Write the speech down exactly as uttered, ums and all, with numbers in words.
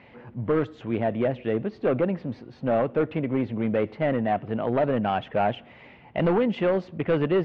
bursts we had yesterday, but still getting some snow. thirteen degrees in Green Bay, ten in Appleton, eleven in Oshkosh. And the wind chills, because it is